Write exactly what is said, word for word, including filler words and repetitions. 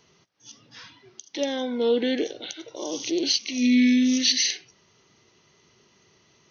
downloaded. I'll just use